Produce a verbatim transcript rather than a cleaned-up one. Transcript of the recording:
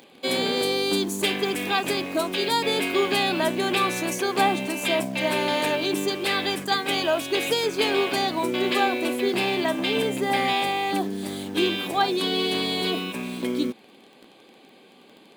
Il s'est écrasé quand il a découvert la violence sauvage de cette terre. Il s'est bien rétamé lorsque ses yeux ouverts ont pu voir défiler la misère. Il croyait